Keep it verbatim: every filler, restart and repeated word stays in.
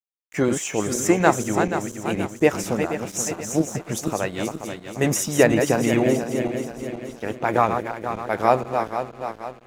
que sur le scénario et les personnages, c'est beaucoup plus travaillé, même s'il y a les caméos, c'est pas grave, pas grave.